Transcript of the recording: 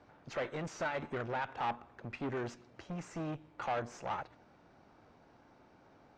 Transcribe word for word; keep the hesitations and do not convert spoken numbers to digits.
That's right, inside your laptop computer's P C card slot.